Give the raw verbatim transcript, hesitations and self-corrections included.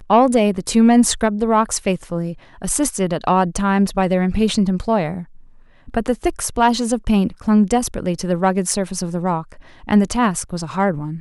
All day the two men scrubbed the rocks faithfully, assisted at odd times by their impatient employer. But the thick splashes of paint clung desperately to the rugged surface of the rock, and the task was a hard one.